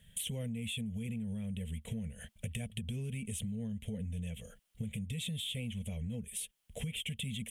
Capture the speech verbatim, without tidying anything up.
To our nation waiting around every corner, adaptability is more important than ever. When conditions change without notice, quick strategic